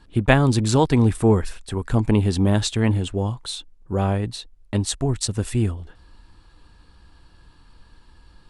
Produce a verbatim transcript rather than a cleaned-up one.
He bounds exultingly forth to accompany his master in his walks, rides, and sports of the field.